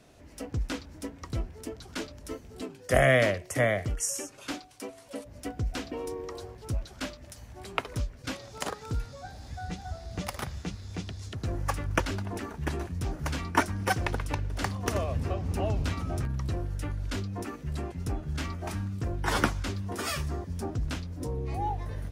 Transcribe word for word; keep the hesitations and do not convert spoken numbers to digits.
Dad tax.